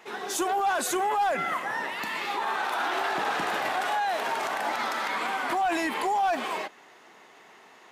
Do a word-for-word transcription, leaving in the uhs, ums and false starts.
Semua, semua. Kuan, kuan.